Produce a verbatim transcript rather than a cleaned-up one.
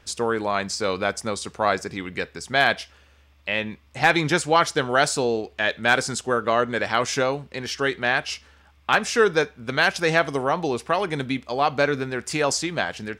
storyline, so that's no surprise that he would get this match. And having just watched them wrestle at Madison Square Garden at a house show in a straight match, I'm sure that the match they have at the Rumble is probably going to be a lot better than their T L C match. And their